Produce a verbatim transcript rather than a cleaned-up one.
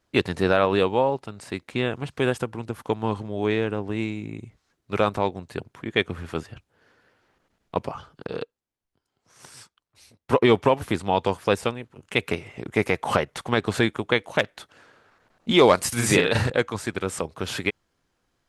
E eu tentei dar ali a volta, não sei o quê, mas depois esta pergunta ficou-me a remoer ali durante algum tempo. E o que é que eu fui fazer? Opa, eh, pro- eu próprio fiz uma autorreflexão e o que é que é, o que é que é correto? Como é que eu sei o que o que é correto? E eu, antes de dizer a consideração que eu cheguei,